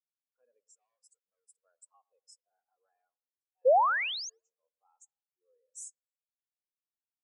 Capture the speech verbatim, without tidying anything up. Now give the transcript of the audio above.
kind of exhausted most of our topics uh, around uh, original Fast and Furious.